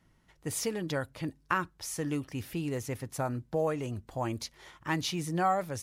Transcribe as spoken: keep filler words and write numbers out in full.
The cylinder can absolutely feel as if it's on boiling point, and she's nervous